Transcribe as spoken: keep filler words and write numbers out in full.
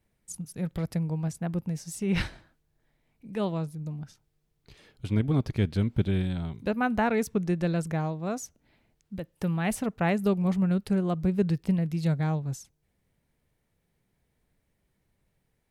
ir protingumas nebūtinai susiję. Galvos didumas. Žinai, būna tokie džemperiai. Bet man daro įspūdį didelės galvas, bet to my surprise dauguma žmonių turi labai vidutinio dydžio galvas.